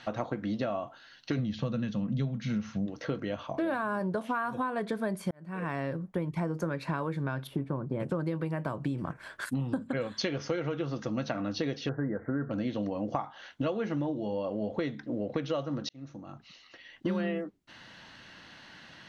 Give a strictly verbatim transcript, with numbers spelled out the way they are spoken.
啊，它会比较就你说的那种优质服务特别好。对啊，你都花花了这份钱，他还对你态度这么差，为什么要去这种店？这种店不应该倒闭吗？嗯，没有这个，所以说就是怎么讲呢？这个其实也是日本的一种文化。你知道为什么我我会我会知道这么清楚吗？因为。嗯